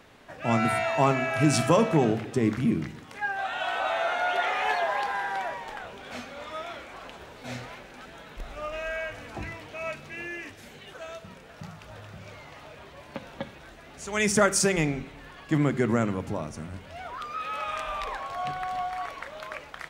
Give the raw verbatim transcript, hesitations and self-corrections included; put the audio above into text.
on, on his vocal debut. So when he starts singing, give him a good round of applause, all right?